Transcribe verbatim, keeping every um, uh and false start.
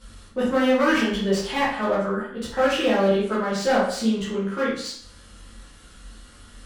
With my aversion to this cat, however, its partiality for myself seemed to increase.